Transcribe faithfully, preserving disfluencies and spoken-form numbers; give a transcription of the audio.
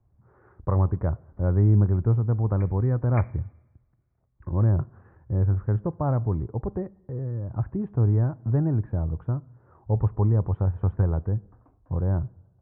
Πραγματικά. Δηλαδή με γλιτώσατε από ταλαιπωρία τεράστια. Ωραία. Ε, σας ευχαριστώ πάρα πολύ. Οπότε ε, αυτή η ιστορία δεν έληξε άδοξα, όπως πολλοί από εσάς ίσως θέλατε. Ωραία.